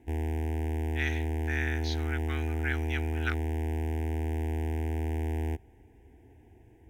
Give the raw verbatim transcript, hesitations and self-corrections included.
este, sobre cuando nos reuníamos en la